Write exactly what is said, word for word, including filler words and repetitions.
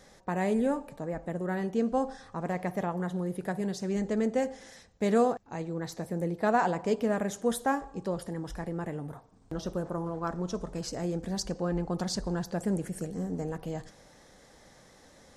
Para ello, que todavía perdura en el tiempo, habrá que hacer algunas modificaciones, evidentemente, pero hay una situación delicada a la que hay que dar respuesta y todos tenemos que arrimar el hombro. No se puede prolongar mucho porque hay, hay empresas que pueden encontrarse con una situación difícil, ¿eh? de en la que ya